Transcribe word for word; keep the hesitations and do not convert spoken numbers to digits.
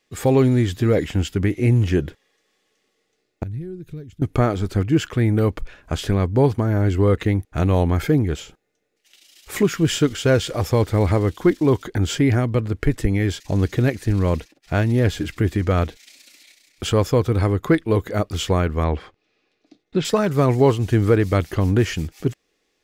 following these directions to be injured. And here are the collection of parts that I've just cleaned up. I still have both my eyes working and all my fingers. Flush with success, I thought I'll have a quick look and see how bad the pitting is on the connecting rod, and yes, it's pretty bad. So I thought I'd have a quick look at the slide valve. The slide valve wasn't in very bad condition, but